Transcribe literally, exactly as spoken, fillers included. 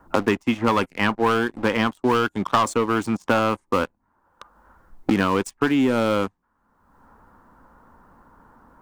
Uh, they teach you how like amp work, the amps work and crossovers and stuff. But you know, it's pretty. Uh,